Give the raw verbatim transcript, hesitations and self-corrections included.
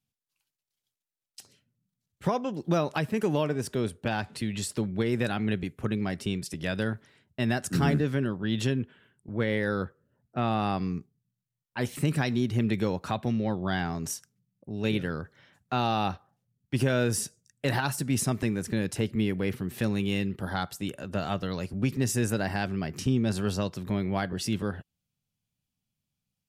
Probably. Well, I think a lot of this goes back to just the way that I'm going to be putting my teams together. And that's kind mm-hmm. of in a region where um, I think I need him to go a couple more rounds later uh, because it has to be something that's going to take me away from filling in perhaps the the other like weaknesses that I have in my team as a result of going wide receiver.